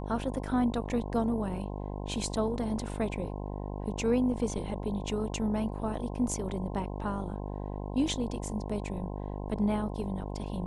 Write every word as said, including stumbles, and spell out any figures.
After the kind doctor had gone away, she stole down to Frederick, who during the visit had been adjured to remain quietly concealed in the back parlour, usually Dixon's bedroom, but now given up to him.